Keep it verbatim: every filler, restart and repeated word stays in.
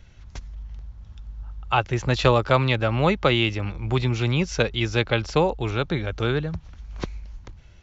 А ты сначала ко мне домой поедем, будем жениться и за кольцо уже приготовили.